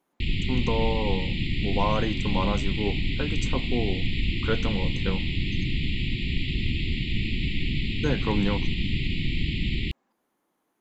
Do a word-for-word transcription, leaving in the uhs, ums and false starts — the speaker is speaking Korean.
좀 더 뭐 말이 좀 많아지고 활기차고 그랬던 것 같아요. 네, 그럼요.